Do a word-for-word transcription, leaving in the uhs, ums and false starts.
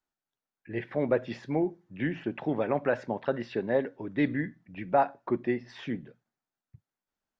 Les fonts baptismaux du se trouvent à l'emplacement traditionnel au début du bas-côté sud.